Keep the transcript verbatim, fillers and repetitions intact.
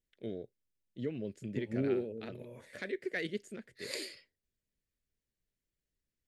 もうよんもん積んでるから、あの火力がえげつなくて。